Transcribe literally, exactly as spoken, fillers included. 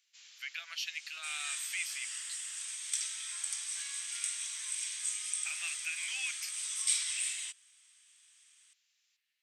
וגם מה שנקרא פיזיות. המרדנות